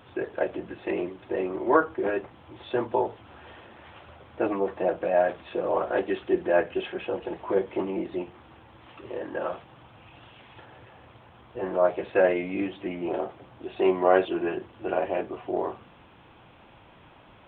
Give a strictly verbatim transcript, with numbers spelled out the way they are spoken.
I did the same thing. It worked good. It's simple. Doesn't look that bad. So I just did that just for something quick and easy. And uh, and like I said, I used the uh, the same riser that that I had before.